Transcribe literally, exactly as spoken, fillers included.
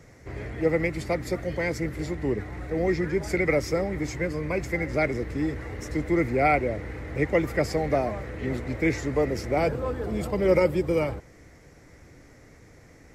E, obviamente, o Estado precisa acompanhar essa infraestrutura. Então, hoje é um dia de celebração, investimentos nas mais diferentes áreas aqui, estrutura viária, requalificação da, de trechos urbanos da cidade, tudo isso para melhorar a vida da